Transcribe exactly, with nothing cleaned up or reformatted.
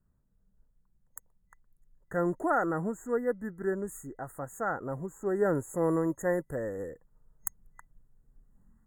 Kanko a n'ahosuo yɛ bibire no si afasa a n'ahosuo yɛ nson no nkyɛn pɛɛ.